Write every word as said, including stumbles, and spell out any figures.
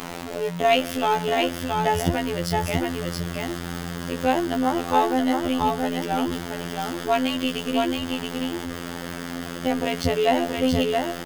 ஒரு try flower try flower dust பண்ணி வச்சிருக்கேன் பண்ணி வச்சிருக்கேன் இப்போ நம்ம ஓவனை ப்ரீஹீட் பண்ணிக்கலாம் பண்ணிக்கலாம் one eighty degree one eighty degree டெம்பரேச்சர்ல ப்ரீஹீட்ல